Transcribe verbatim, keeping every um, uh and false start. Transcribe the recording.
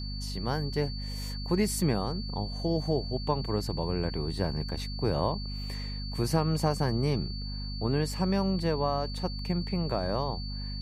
지만 이제 곧 있으면 어, 호호 호빵 불어서 먹을 날이 오지 않을까 싶고요. 구삼사사님, 오늘 삼형제와 첫 캠핑 가요.